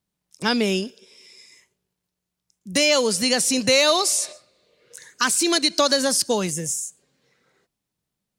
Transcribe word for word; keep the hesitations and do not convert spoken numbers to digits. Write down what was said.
Amém. Deus, diga assim, Deus, acima de todas as coisas.